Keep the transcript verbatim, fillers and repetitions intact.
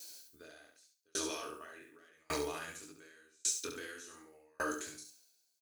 that there's a lot of writing, writing on the line for the Bears. The Bears are more, cons-